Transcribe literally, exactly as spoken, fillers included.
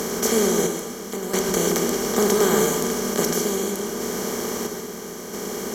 teulu yn wedyn ond mae y tŷ.